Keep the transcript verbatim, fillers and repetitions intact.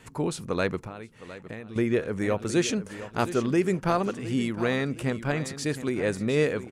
of course, of the Labour Party and leader of the opposition. After leaving Parliament, he ran campaign successfully as Mayor of